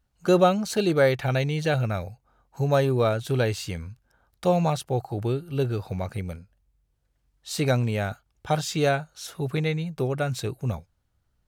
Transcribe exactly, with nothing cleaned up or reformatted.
गोबां सोलिबाय थानायनि जाहोनाव, हुमायूँआ जुलाइसिम तहमास्पखौबो लोगो हमाखैमोन, सिगांनिया फार्सिया सौफैनायनि द' दानसो उनाव।